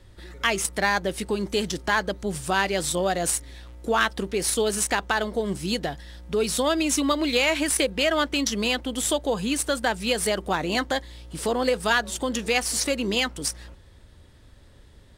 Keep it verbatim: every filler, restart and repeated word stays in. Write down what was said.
A estrada ficou interditada por várias horas. Quatro pessoas escaparam com vida. Dois homens e uma mulher receberam atendimento dos socorristas da Via zero quarenta e foram levados com diversos ferimentos